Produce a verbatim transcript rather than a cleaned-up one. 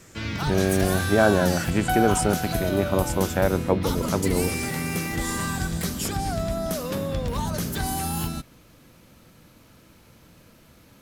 آه يعني انا خفيف كده، بس انا فاكر يعني خلاص هو شاعر الحب ابو نوال.